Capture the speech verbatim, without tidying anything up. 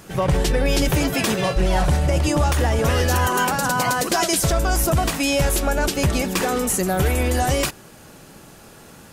Me really feel to give up me, beg you apply your Lord. God is trouble so my face, man I fi give thanks in a real life.